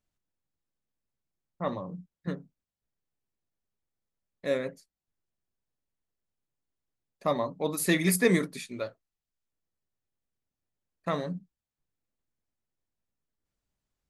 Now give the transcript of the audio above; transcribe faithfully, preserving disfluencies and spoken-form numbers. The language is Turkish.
Tamam. Evet. Tamam. O da sevgilisi de mi yurt dışında? Tamam.